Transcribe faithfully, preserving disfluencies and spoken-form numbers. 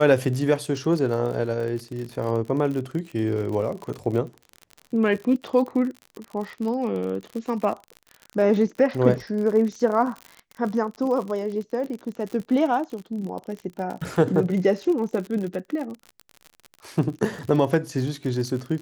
Ouais, elle a fait diverses choses, elle a, elle a essayé de faire euh, pas mal de trucs et euh, voilà, quoi, trop bien. Bah écoute, trop cool. Franchement, euh, trop sympa. Bah, j'espère que Ouais. tu réussiras à bientôt à voyager seul et que ça te plaira surtout. Bon, après, c'est pas une obligation, hein, ça peut ne pas te plaire. hein. Non, mais en fait, c'est juste que j'ai ce truc